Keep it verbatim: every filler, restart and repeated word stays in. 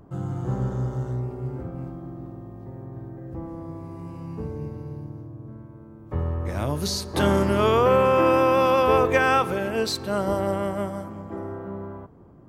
Galveston, oh Galveston,